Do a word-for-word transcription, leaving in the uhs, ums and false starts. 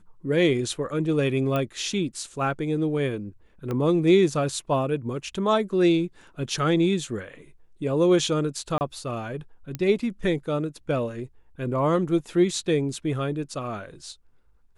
Rays were undulating like sheets flapping in the wind, and among these I spotted, much to my glee, a Chinese ray, yellowish on its top side, a dainty pink on its belly, and armed with three stings behind its eyes.